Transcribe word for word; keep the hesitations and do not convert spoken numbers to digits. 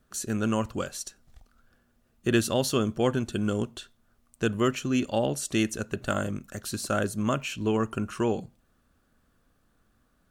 in the Northwest. It is also important to note that virtually all states at the time exercised much lower control.